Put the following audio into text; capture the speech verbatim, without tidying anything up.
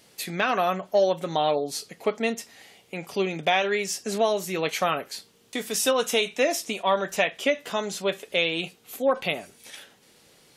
to mount on all of the model's equipment, including the batteries as well as the electronics. To facilitate this, the Armortek kit comes with a floor pan.